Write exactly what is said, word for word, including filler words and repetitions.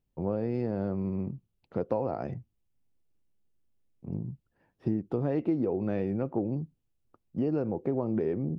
mới um, khởi tố lại. Ừ. Thì tôi thấy cái vụ này nó cũng dấy lên một cái quan điểm